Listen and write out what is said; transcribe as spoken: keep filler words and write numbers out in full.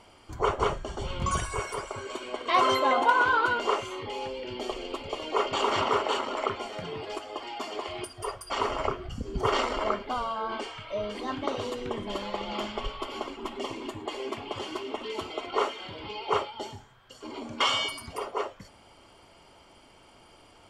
Expo box! The box is amazing.